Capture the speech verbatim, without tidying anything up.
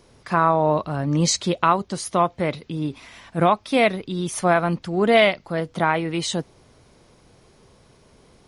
kao uh, niški autostoper i roker i svoje avanture koje traju više od